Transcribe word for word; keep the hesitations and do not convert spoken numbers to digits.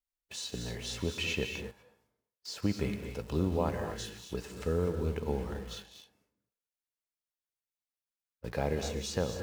in their swift ship, sweeping the blue waters with fir wood oars. The goddess herself